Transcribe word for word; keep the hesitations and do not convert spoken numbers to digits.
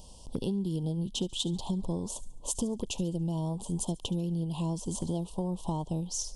and Indian and Egyptian temples still betray the mounds and subterranean houses of their forefathers.